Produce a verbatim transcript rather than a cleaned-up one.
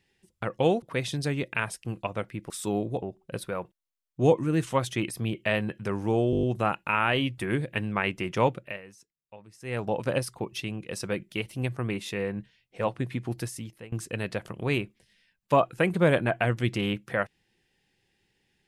are all questions are you asking other people so what as well. What really frustrates me in the role that I do in my day job is obviously a lot of it is coaching. It's about getting information, helping people to see things in a different way. But think about it in an everyday person.